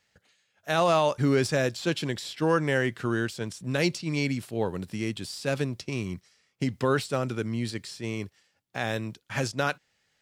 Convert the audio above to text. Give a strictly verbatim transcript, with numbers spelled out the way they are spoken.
L L, who has had such an extraordinary career since nineteen eighty-four, when at the age of seventeen, he burst onto the music scene and has not